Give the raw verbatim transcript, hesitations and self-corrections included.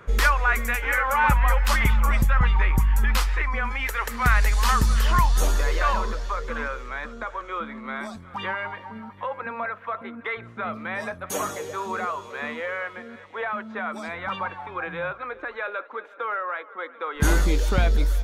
Yo, like that, you ride my free three seventy. You can see me, I'm easy to find, nigga. Murder truth. Yeah, y'all know what the fuck it is, man. Stop with music, man. You hear me? Open the motherfucking gates up, man. Let the fucking dude out, man. You hear me? We out here, man. Y'all about to see what it is. Let me tell y'all a little quick story right quick, though. You hear me? Traffic.